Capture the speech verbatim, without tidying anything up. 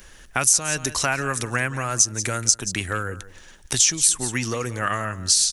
Outside, the clatter of the ramrods and the guns could be heard. The troops were reloading their arms.